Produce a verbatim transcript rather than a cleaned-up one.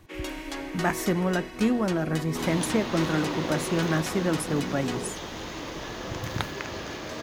Va ser molt actiu en la resistència contra l'ocupació nazi del seu país.